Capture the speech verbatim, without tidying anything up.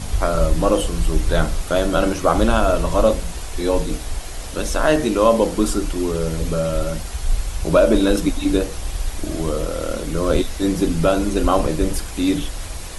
ماراثونز وبتاع، فاهم؟ انا مش بعملها لغرض رياضي، بس عادي اللي هو ببسط وب... وبقابل ناس جديدة، واللي هو ايه، بننزل بنزل معاهم ايفنتس كتير.